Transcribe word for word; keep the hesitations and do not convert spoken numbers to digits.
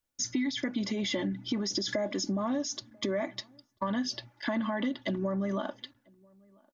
His fierce reputation, he was described as modest, direct, honest, kind-hearted, and warmly loved.